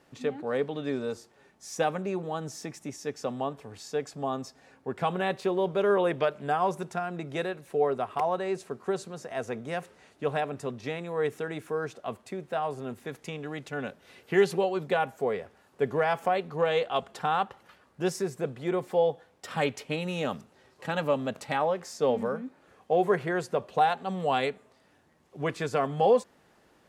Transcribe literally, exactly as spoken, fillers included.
Yeah. We're able to do this. seventy-one sixty-six a month for six months. We're coming at you a little bit early, but now's the time to get it for the holidays, for Christmas as a gift. You'll have until January thirty-first of two thousand fifteen to return it. Here's what we've got for you. The graphite gray up top. This is the beautiful titanium, kind of a metallic silver. Mm-hmm. Over here's the platinum white, which is our most